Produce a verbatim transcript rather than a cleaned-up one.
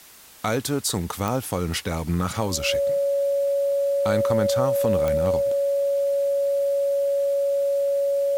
Alte zum qualvollen Sterben nach Hause schicken. Ein Kommentar von Rainer Rund.